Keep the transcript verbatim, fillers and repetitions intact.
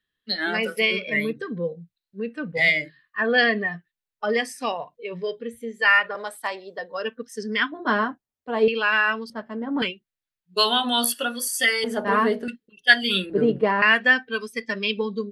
Não, Mas tá é, é muito bom, muito bom. É. Alana, olha só, eu vou precisar dar uma saída agora, porque eu preciso me arrumar para ir lá almoçar com a minha mãe. Bom almoço para vocês, tá? Aproveita que tá lindo. Obrigada, para você também, bom domingo.